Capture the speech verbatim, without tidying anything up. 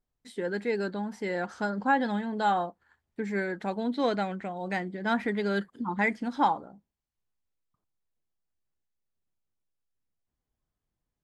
学的这个东西很快就能用到，就是找工作当中。我感觉当时这个市场还是挺好的。